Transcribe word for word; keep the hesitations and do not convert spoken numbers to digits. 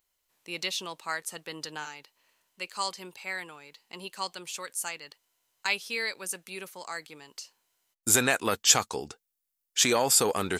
The additional parts had been denied. They called him paranoid, and he called them short-sighted. I hear it was a beautiful argument. Zanetla chuckled. She also understood